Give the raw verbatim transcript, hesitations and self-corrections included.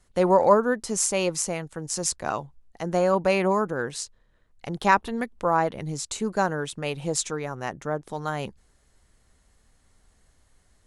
They were ordered to save San Francisco, and they obeyed orders, and Captain McBride and his two gunners made history on that dreadful night.